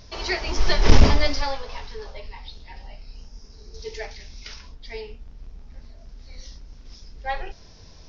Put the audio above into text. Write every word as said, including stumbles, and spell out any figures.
Sure things to, and then telling the captain that they can actually drive away. The director. Train. Driver?